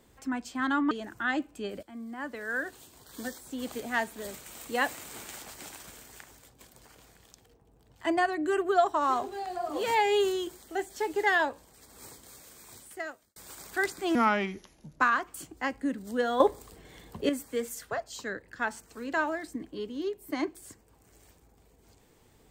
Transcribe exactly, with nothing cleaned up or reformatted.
To my channel, and I did another, let's see if it has the, yep, another Goodwill haul. Goodwill. Yay, let's check it out. So first thing I bought at Goodwill is this sweatshirt. It cost three dollars and eighty-eight cents.